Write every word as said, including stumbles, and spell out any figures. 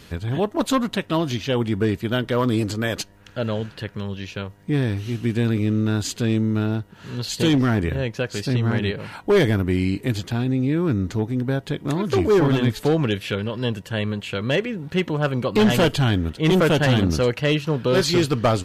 What what sort of technology show would you be if you don't go on the internet? An old technology show. Yeah, you'd be dealing in uh, steam, uh, steam steam radio. Yeah, exactly, steam, steam radio. radio. We are going to be entertaining you and talking about technology. I thought we were an informative show, not an entertainment show. Maybe people haven't got the hang of... Infotainment. Infotainment. So occasional bursts Let's use the buzz